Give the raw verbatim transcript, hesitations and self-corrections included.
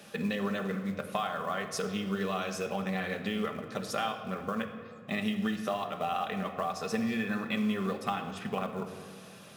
and they were never going to beat the fire, right? So he realized that the only thing I got to do, I'm going to cut this out, I'm going to burn it. And he rethought about, you know, process, and he did it in, in near real time, which people have